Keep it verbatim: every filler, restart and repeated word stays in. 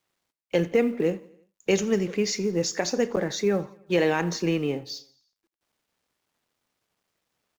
El temple és un edifici d'escassa decoració i elegants línies.